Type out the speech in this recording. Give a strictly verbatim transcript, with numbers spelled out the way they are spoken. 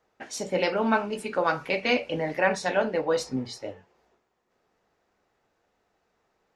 se celebró un magnífico banquete en el Gran Salón de Westminster.